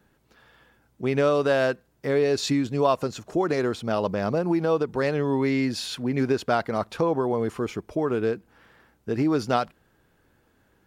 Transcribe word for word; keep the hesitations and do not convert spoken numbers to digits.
We know that A S U's new offensive coordinator is from Alabama, and we know that Brandon Ruiz, we knew this back in October when we first reported it, that he was not